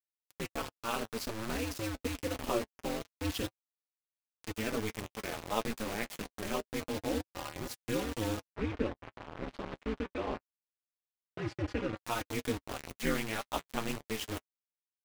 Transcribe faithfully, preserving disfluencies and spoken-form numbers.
become part of this amazing beacon of hope called vision. Together we can put our love into action to help people of all kinds build or rebuild their lives on the truth of God. Please consider the part you can play during our upcoming Vision of